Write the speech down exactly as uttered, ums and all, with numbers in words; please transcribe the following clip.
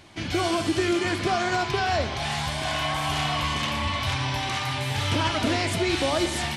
No one can do this better than me. Time to place me, boys.